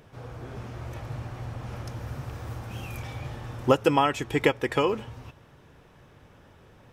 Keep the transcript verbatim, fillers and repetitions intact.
Let the monitor pick up the code.